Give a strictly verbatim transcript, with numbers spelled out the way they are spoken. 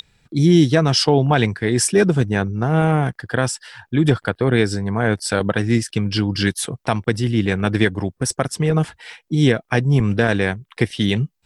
И я нашел маленькое исследование на как раз людях, которые занимаются бразильским джиу-джитсу. Там поделили на две группы спортсменов, и одним дали кофеин,